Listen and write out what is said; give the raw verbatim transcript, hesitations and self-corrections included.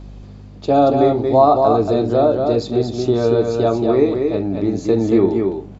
Chan Meng Wah Alexander, Jasmine Ser Xiang Wei and Vincent Leow.